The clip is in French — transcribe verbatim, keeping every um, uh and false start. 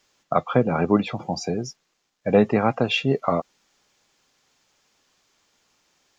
Après la Révolution française, elle a été rattachée à.